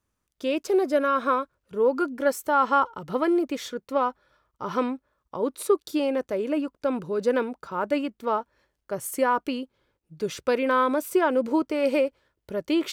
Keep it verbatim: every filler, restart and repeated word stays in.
केचन जनाः रोगग्रस्ताः अभवन् इति श्रुत्वा अहम् औत्सुक्येन तैलयुक्तं भोजनं खादयित्वा कस्यापि दुष्परिणामस्य अनुभूतेः प्रतीक्षां